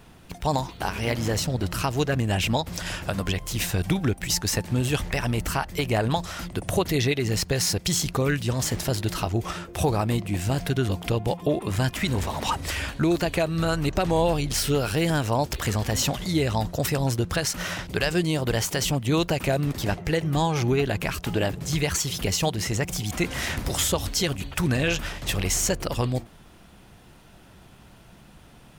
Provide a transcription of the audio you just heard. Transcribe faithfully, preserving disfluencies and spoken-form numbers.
pendant la réalisation de travaux d'aménagement. Un objectif double puisque cette mesure permettra également de protéger les espèces piscicoles durant cette phase de travaux programmée du vingt-deux octobre au vingt-huit novembre. Le Hautacam n'est pas mort, il se réinvente. Présentation hier en conférence de presse de l'avenir de la station du Hautacam qui va pleinement jouer la carte de la diversification de ses activités pour sortir du tout neige sur les sept remontées.